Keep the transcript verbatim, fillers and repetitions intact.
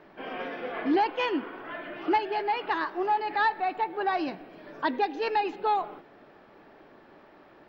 लेकिन मैं ये नहीं कहा, उन्होंने कहा बैठक बुलाई है। अध्यक्ष जी, मैं इसको